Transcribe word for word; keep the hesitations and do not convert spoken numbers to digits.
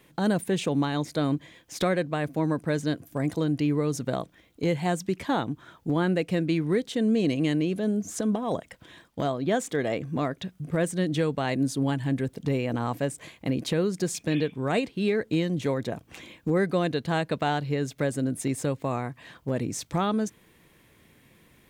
unofficial milestone started by former President Franklin D. Roosevelt. It has become one that can be rich in meaning and even symbolic. Well, yesterday marked President Joe Biden's one hundredth day in office, and he chose to spend it right here in Georgia. We're going to talk about his presidency so far, what he's promised,